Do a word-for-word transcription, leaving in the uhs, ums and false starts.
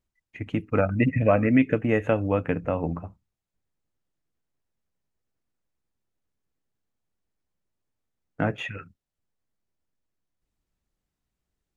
क्योंकि पुराने जमाने में कभी ऐसा हुआ करता होगा। अच्छा।